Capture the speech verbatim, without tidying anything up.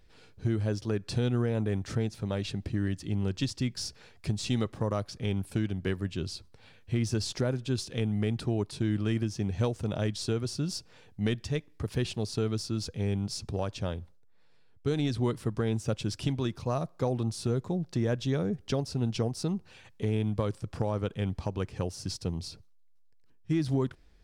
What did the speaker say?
who has led turnaround and transformation periods in logistics, consumer products, and food and beverages. He's a strategist and mentor to leaders in health and age services, medtech, professional services, and supply chain. Bernie has worked for brands such as Kimberly-Clark, Golden Circle, Diageo, Johnson and Johnson, and both the private and public health systems. He has worked